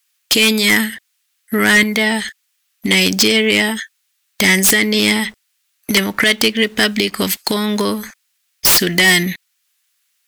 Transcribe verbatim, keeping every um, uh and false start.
Kenya, Rwanda, Nigeria, Tanzania, Democratic Republic of Congo, Sudan.